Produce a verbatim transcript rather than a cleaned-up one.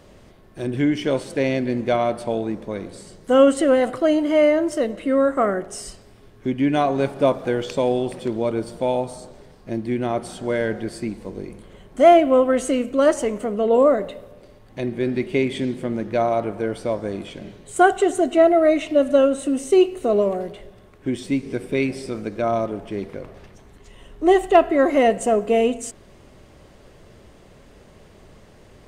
And who shall stand in God's holy place? Those who have clean hands and pure hearts, who do not lift up their souls to what is false and do not swear deceitfully. They will receive blessing from the Lord and vindication from the God of their salvation. Such is the generation of those who seek the Lord, who seek the face of the God of Jacob. Lift up your heads, O gates,